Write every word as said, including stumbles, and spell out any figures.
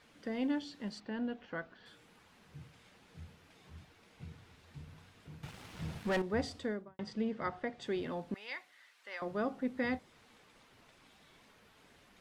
Containers and standard trucks. When West turbines leave our factory in Alkmaar, they are well prepared